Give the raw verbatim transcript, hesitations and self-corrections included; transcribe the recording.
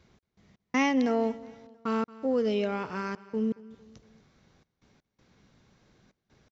I know uh, who you are to me.